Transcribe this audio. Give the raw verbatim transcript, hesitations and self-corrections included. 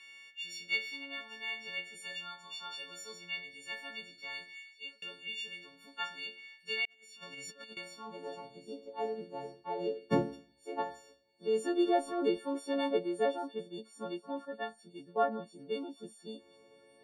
Les obligations des fonctionnaires et des agents publics sont les contreparties des droits dont ils bénéficient